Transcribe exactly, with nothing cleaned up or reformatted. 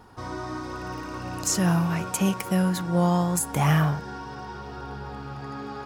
So I take those walls down